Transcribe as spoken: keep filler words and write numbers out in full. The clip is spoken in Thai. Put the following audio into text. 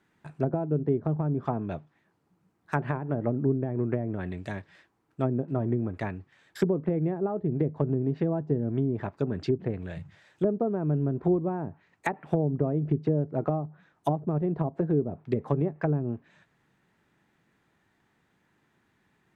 แล้วก็ดนตรีค่อนข้างมีความแบบฮาร์ดๆหน่อยรุนแรงรุนแรงหน่อยนึงกันหน่อยหน่อยนึงเหมือนกันคือบทเพลงนี้เล่าถึงเด็กคนนึงที่ชื่อว่าเจเรมี่ครับก็เหมือนชื่อเพลงเลยเริ่มต้นมามันมันพูดว่า at home drawing pictures แล้วก็ off mountain top ก็คือแบบเด็กคนนี้กำลัง